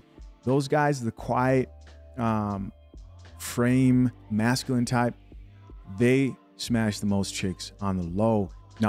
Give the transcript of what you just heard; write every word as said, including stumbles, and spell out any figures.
Those guys, the quiet um, frame, masculine type, they smash the most chicks on the low. Now,